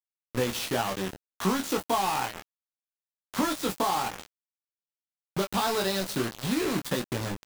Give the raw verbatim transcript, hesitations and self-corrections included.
they shouted, "Crucify! Crucify!" But Pilate answered, "You take him and